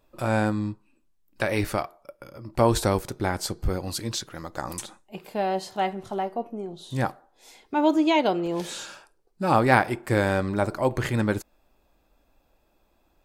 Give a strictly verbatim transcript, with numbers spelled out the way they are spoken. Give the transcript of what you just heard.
um, daar even een post over te plaatsen op uh, ons Instagram-account. Ik uh, schrijf hem gelijk op, Niels. Ja. Maar wat doe jij dan, Niels? Nou ja, ik uh, laat ik ook beginnen met het